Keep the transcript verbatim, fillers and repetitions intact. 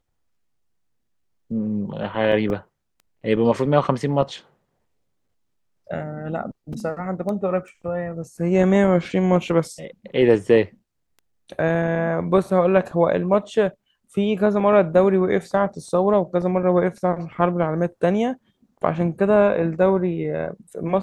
مم، حاجة غريبة. هيبقى المفروض مية وخمسين ماتش. آه لا بصراحة انت كنت قريب شوية، بس هي مية وعشرين ماتش بس. ايه ده ازاي؟ آه بص هقول لك، هو الماتش في كذا مرة الدوري وقف ساعة الثورة، وكذا مرة وقف ساعة الحرب العالمية التانية، فعشان كده الدوري آه، في مصر